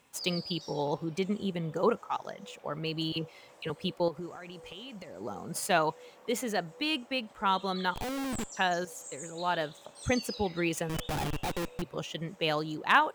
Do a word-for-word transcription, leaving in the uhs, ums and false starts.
sting people who didn't even go to college or maybe, you know, people who already paid their loans. So this is a big, big problem, not only because there's a lot of principled reasons why other people shouldn't bail you out,